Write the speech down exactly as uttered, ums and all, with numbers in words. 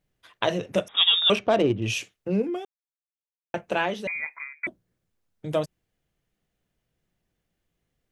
Então, duas paredes. Uma atrás da... Então,